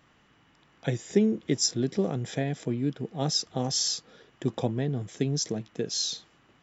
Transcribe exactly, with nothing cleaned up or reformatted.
I think it's A little unfair for you to ask us to comment on things like this